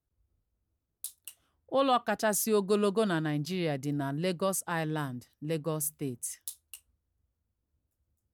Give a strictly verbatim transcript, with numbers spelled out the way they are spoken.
Ụlọ kachasị ogologo na Naịjirịa dị na Lagos Island, Lagos Steeti.